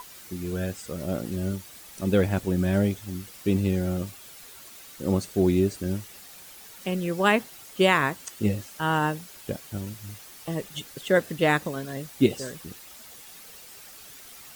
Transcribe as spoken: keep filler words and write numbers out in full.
the U S. Uh, you know, I'm very happily married and been here uh, almost four years now. And your wife, Jack? Yes. Uh, Jack Helen. Uh, short for Jacqueline, I yes. Sure. yes.